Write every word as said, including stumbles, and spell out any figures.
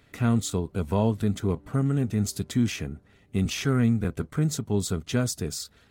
council evolved into a permanent institution, ensuring that the principles of justice,